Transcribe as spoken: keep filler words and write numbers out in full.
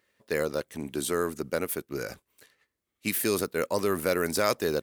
there that can deserve the benefit of that. He feels that there are other veterans out there that